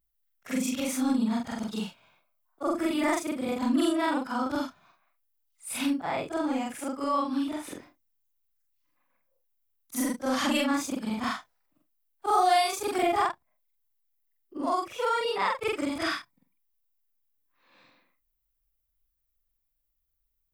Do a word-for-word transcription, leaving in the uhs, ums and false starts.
くじけそうになった時、送り出してくれたみんなの顔と先輩との約束を思い出す。ずっと励ましてくれた、応援してくれた、目標になってくれた。